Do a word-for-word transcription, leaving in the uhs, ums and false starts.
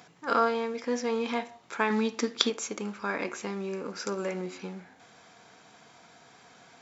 Oh yeah, because when you have primary two kids sitting for exam, you also learn with him.